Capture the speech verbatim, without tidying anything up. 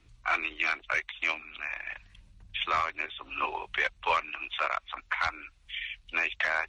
អនុញ្ញាតឲ្យខ្ញុំឆ្លើយនៅសំណួរពាក់ព័ន្ធនឹងសារៈសំខាន់នៃការ